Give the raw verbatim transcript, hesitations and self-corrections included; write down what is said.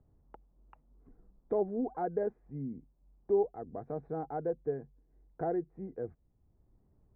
Tɔʋu aɖe si to agbasasra aɖe te. Kaɖiti